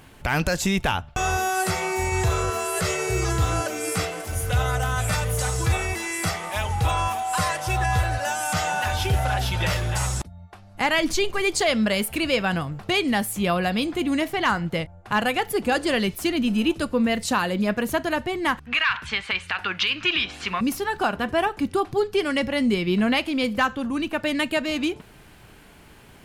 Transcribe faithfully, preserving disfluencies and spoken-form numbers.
tanta acidità. Sta ragazza qui è un po' acidella, la cifra acidella. Era il cinque dicembre e scrivevano: penna sia o la mente di un efelante. Al ragazzo che oggi alla lezione di diritto commerciale mi ha prestato la penna, grazie, sei stato gentilissimo. Mi sono accorta però che tu appunti non ne prendevi. Non è che mi hai dato l'unica penna che avevi?